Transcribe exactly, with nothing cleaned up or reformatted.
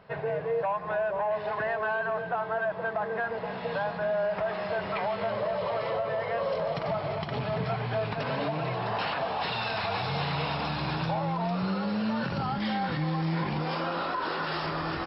Som får problem här och stannar efter backen. Men högsten håller på hela vägen. Och